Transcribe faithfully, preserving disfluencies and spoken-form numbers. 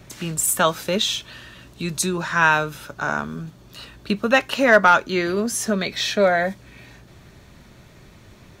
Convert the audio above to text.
being selfish. You do have um, people that care about you, so make sure